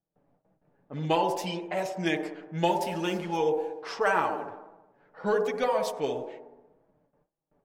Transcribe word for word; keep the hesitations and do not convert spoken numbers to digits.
A multi-ethnic, multilingual crowd heard the gospel